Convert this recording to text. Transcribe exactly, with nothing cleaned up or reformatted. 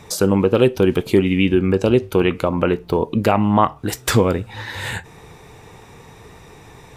e non beta lettori, perché io li divido in beta lettori e gamma, letto- gamma lettori.